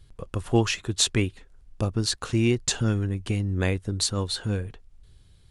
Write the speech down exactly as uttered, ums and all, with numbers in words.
But before she could speak, Bubba's clear tone again made themselves heard.